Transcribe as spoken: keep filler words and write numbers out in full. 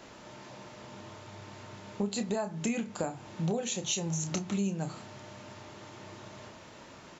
у тебя дырка больше чем в дуплинах